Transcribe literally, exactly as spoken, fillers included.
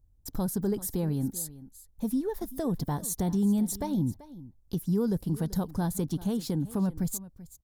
Possible experience. Have you ever thought about studying in Spain? If you're looking for a top-class education from a prestigious